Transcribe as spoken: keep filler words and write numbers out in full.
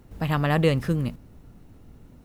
ไปทำมาแล้วเดือนครึ่งเนี่ย